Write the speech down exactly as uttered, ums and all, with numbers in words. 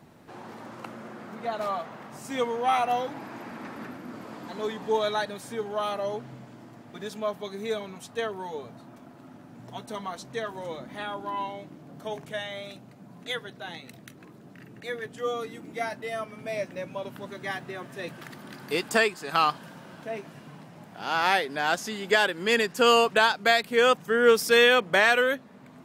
We got a Silverado. I know you boys like them Silverado, but this motherfucker here on them steroids. I'm talking about steroids, heroin, cocaine, everything. Every drug you can goddamn imagine, that motherfucker goddamn take it. It takes it, huh? Take it. All right, now I see you got it mini tubbed out back here, fuel cell, battery.